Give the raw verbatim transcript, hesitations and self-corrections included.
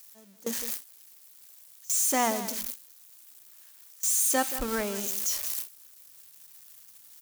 said, separate.